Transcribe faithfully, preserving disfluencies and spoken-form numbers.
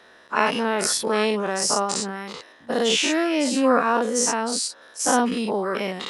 I cannot explain what I saw at night, but as surely as you were out of this house, some people were in it.